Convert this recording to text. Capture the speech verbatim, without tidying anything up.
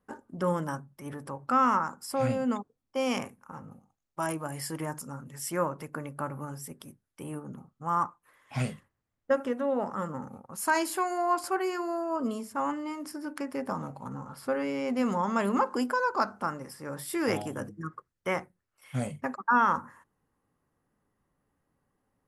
どうなっているとか、そうはい。いうので、あの、売買するやつなんですよ。テクニカル分析っていうのは。はい。だけど、あの、最初、それをに、さんねん続けてたのかな。それでもあんまりうまくいかなかったんですよ。収あ益が出なくて。はい。だから、